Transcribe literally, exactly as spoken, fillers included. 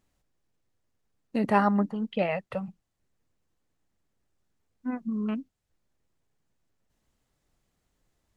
Ele tava muito inquieto. Uhum.